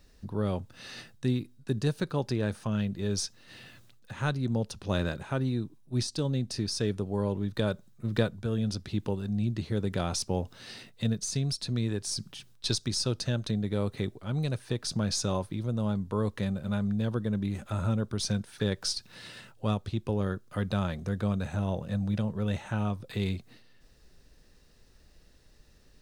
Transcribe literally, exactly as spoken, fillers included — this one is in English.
grow. The the difficulty I find is, how do you multiply that? How do you, we still need to save the world. We've got, we've got billions of people that need to hear the gospel. And it seems to me that it's just be so tempting to go, okay, I'm going to fix myself, even though I'm broken and I'm never going to be a hundred percent fixed while people are, are dying. They're going to hell. And we don't really have a,